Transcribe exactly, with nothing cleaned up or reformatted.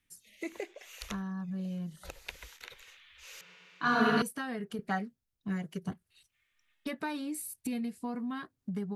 A ver, a ver esta, a ver qué tal. A ver qué tal. ¿Qué país tiene forma de